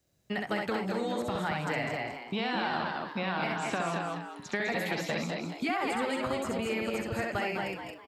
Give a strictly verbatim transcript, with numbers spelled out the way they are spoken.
like the rules behind it. Yeah, yeah. yeah. So, so it's very interesting. Yeah, it's really cool to be able to put like, like